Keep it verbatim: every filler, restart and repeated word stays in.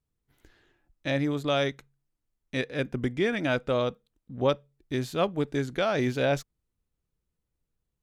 And he was like, at the beginning, I thought, what is up with this guy? He's asking